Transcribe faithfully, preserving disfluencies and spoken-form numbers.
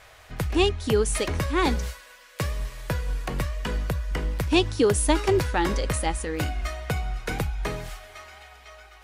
Pick your sixth head. Pick your second front accessory.